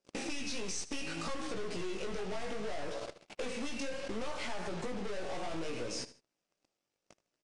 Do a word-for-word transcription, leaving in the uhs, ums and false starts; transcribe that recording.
Fiji speak confidently in the wider world if we did not have the goodwill of our neighbors?